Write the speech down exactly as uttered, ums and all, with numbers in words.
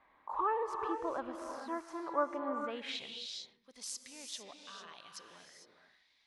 Choirs people of a certain organization, with a spiritual eye, as it were.